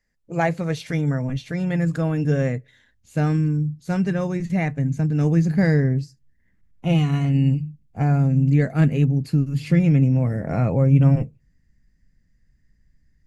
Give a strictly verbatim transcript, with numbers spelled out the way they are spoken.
life of a streamer. When streaming is going good, some something always happens, something always occurs, and um, you're unable to stream anymore, uh, or you don't